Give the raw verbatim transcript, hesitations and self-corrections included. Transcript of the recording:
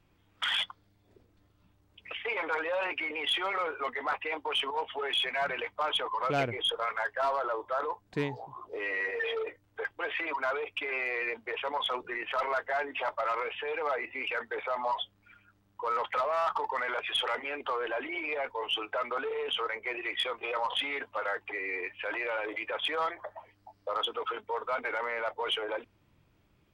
Sí, en realidad desde que inició lo, lo que más tiempo llevó fue llenar el espacio, acordate claro. que eso era una cava, Lautaro. Sí. Eh, después sí, una vez que empezamos a utilizar la cancha para reserva, y sí, ya empezamos con los trabajos, con el asesoramiento de la liga, consultándole sobre en qué dirección debíamos ir para que saliera la habilitación. Para nosotros fue importante también el apoyo de la liga.